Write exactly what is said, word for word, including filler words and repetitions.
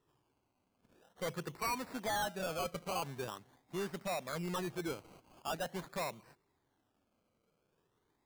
So I put the promise to God, then I wrote the problem down. Here's the problem. I need money for this. I got this problem.